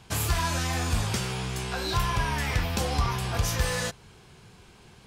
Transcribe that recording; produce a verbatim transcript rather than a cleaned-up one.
Selling a life for a trip.